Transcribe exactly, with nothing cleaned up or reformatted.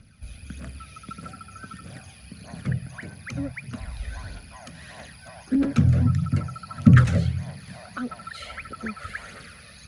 Ouch.